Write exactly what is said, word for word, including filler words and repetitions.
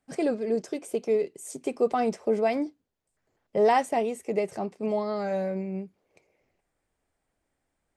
Après, le, le truc, c'est que si tes copains ils te rejoignent, là, ça risque d'être un peu moins. euh,